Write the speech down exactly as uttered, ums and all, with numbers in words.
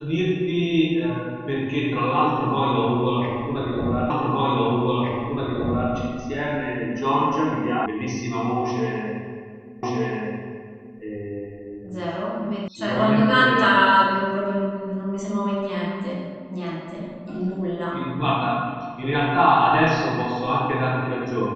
dirti eh, perché tra l'altro poi ho avuto la fortuna di lavorare, poi ho avuto la fortuna di lavorarci insieme. Giorgia, mi piace, bellissima voce, voce eh, zero, cioè quando canta proprio non, non mi si muove niente, niente, il nulla. Guarda, in realtà adesso posso anche darti ragione.